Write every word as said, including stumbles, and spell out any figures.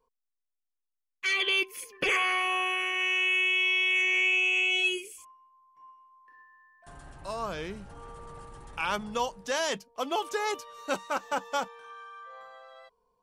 I'm in space! I am not dead. I'm not dead.